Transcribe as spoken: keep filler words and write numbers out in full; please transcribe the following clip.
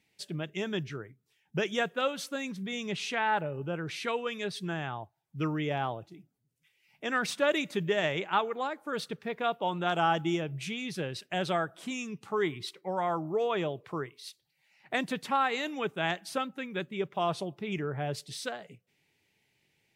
Testament imagery. But yet those things being a shadow that are showing us now the reality. In our study today, I would like for us to pick up on that idea of Jesus as our king priest or our royal priest, and to tie in with that something that the Apostle Peter has to say.